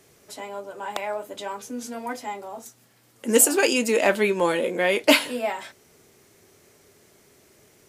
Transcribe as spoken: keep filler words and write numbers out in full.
Tangled in my hair with the Johnsons, no more tangles. And this so. is what you do every morning, right? Yeah.